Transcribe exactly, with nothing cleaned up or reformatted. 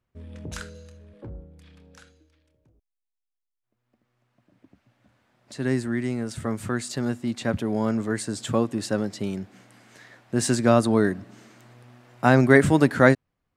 Today's reading is from First Timothy chapter one, verses twelve through seventeen. This is God's word. I am grateful to Christ